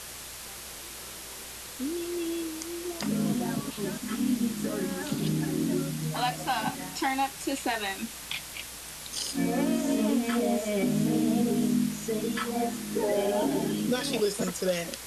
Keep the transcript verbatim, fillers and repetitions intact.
Alexa, turn up to seven. Now she listening to that.